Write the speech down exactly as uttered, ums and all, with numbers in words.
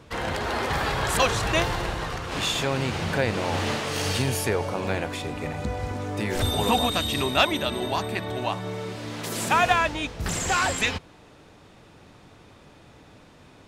そして一生に一回の人生を考えなくちゃいけないっていうところ。男たちの涙の訳とは。さらに